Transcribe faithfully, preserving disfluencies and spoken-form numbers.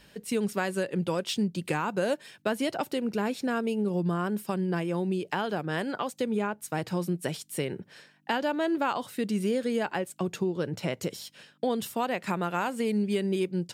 beziehungsweise im Deutschen Die Gabe, basiert auf dem gleichnamigen Roman von Naomi Alderman aus dem Jahr zweitausendsechzehn. Alderman war auch für die Serie als Autorin tätig. Und vor der Kamera sehen wir neben